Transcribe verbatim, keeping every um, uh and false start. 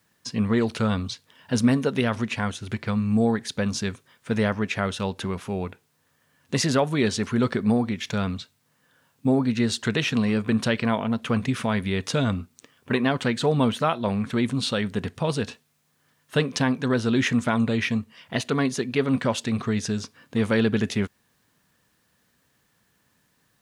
in real terms has meant that the average house has become more expensive for the average household to afford. This is obvious if we look at mortgage terms. Mortgages traditionally have been taken out on a twenty-five year term, but it now takes almost that long to even save the deposit. Think tank The Resolution Foundation estimates that given cost increases, the availability of